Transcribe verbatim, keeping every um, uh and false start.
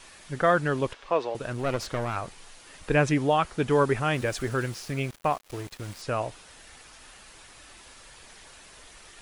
The gardener looked puzzled and let us go out, but as he locked the door behind us we heard him singing thoughtfully to himself.